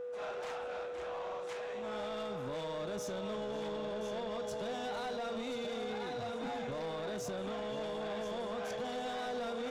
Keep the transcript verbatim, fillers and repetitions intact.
وارث نطق علوی، وارث نطق علوی.